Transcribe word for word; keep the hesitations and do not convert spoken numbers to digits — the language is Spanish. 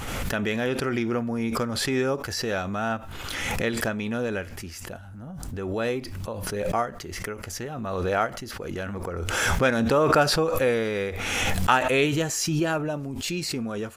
También hay otro libro muy conocido que se llama El camino del artista, ¿no? The Way of the Artist, creo que se llama, o The Artist Way, ya no me acuerdo. Bueno, en todo caso, eh, a ella sí habla muchísimo. Ella